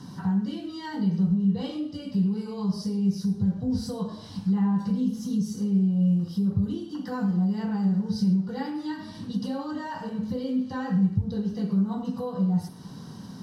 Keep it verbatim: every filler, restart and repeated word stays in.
pandemia en el dos mil veinte, que luego se superpuso la crisis eh, geopolítica de la guerra de Rusia en Ucrania y que ahora enfrenta desde el punto de vista económico el